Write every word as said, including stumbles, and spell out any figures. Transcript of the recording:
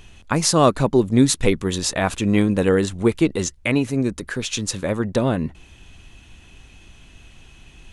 I saw a couple of newspapers this afternoon that are as wicked as anything that the Christians have ever done.